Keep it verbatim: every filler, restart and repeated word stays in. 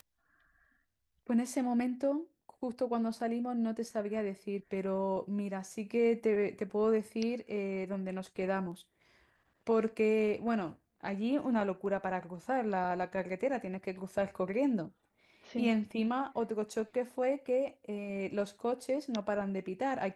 Pues en ese momento, justo cuando salimos, no te sabría decir, pero mira, sí que te, te puedo decir eh, dónde nos quedamos. Porque, bueno, allí una locura para cruzar la, la carretera, tienes que cruzar corriendo. Y Sí. encima otro choque fue que eh, los coches no paran de pitar.